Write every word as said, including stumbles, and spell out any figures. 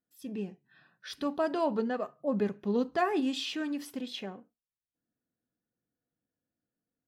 себе, что подобного оберплута еще не встречал.